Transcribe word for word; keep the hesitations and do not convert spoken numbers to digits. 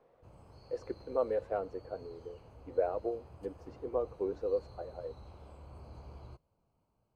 Es gibt immer mehr Fernsehkanäle, die Werbung nimmt sich immer größere Freiheiten.